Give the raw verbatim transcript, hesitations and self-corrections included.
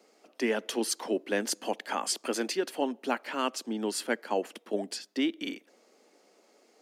Der T U S Koblenz Podcast, präsentiert von plakat Bindestrich verkauft Punkt de.